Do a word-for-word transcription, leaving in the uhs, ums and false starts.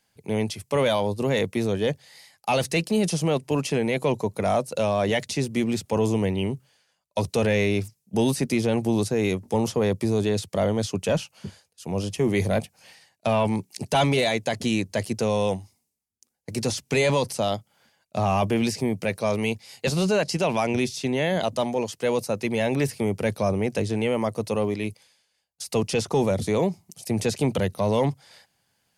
neviem, či v prvej alebo v druhej epizóde, ale v tej knihe, čo sme odporúčili niekoľkokrát, uh, Jak čísť Bibliu s porozumením, o ktorej budúci týždeň v budúcej bonusovej epizóde spravíme súťaž, takže môžete ju vyhrať. Um, tam je aj taký, takýto, takýto sprievodca a biblickými prekladmi. Ja som to teda čítal v angličtine a tam bolo sprievodca tými anglickými prekladmi, takže neviem, ako to robili s tou českou verziou, s tým českým prekladom.